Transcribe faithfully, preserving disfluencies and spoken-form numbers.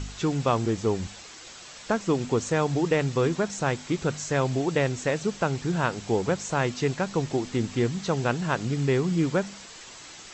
chung vào người dùng. Tác dụng của ét e o mũ đen với website. Kỹ thuật ét e o mũ đen sẽ giúp tăng thứ hạng của website trên các công cụ tìm kiếm trong ngắn hạn, nhưng nếu như web